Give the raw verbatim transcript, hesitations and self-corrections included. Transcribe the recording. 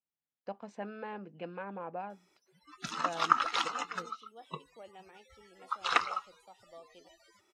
طاقة سامة متجمّعة مع بعض، فما أنتِ باحبهاش. لوحدِك والّا معاكِ مثلًا واحد صاحبة كده؟